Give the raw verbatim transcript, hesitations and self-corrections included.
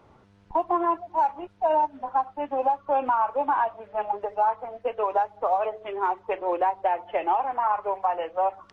خب من همه تبریک دارم به خاطر دولت توی مردم عزیزمون، به ذات اینکه دولت شعارش این هست که دولت در کنار مردم و لذا